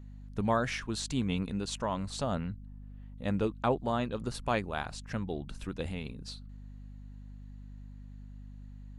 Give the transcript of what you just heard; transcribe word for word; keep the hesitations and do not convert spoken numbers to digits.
The marsh was steaming in the strong sun, and the outline of the spyglass trembled through the haze.